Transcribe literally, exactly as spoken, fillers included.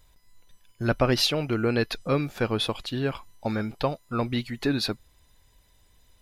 L'apparition de l'honnête homme fait ressortir, en même temps, l'ambiguïté de sa position.